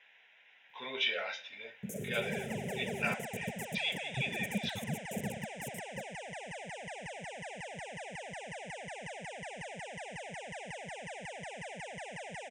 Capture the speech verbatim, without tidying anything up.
croce astile, galera e nappe tipiche dei Visconti.